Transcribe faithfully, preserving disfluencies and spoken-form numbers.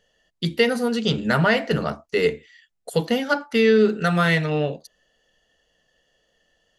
一定のその時期に名前っていうのがあって、古典派っていう名前の